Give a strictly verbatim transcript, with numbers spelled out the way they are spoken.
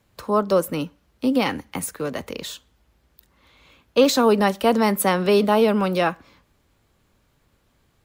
Hordozni. Igen, ez küldetés. És ahogy nagy kedvencem Wayne Dyer mondja,